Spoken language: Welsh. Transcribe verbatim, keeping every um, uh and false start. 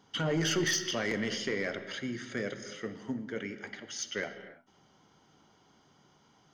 Rhai rhwystrau yn eu lle ar y prif ffyrdd rhwng Hwngari ac Awstria.